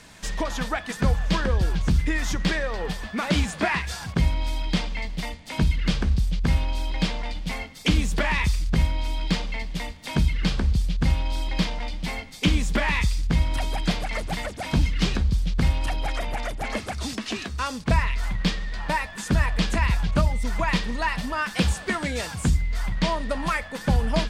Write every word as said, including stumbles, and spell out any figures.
Cause your record's no frills. Here's your bill. Now ease back. Ease back. Ease back. I'm back. Back to smack attack. Those who whack who lack my experience. On the microphone, hope